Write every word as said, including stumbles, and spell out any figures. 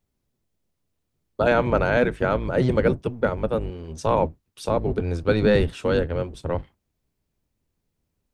لا يا عم، انا عارف يا عم، اي مجال طبي عامه صعب صعب، وبالنسبه لي بايخ شويه كمان بصراحه.